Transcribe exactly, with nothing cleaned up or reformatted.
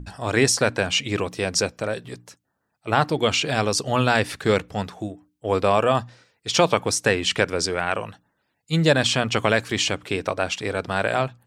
a részletes írott jegyzettel együtt. Látogass el az onlifekör pont hu oldalra, és csatlakozz te is kedvező áron. Ingyenesen csak a legfrissebb két adást éred már el,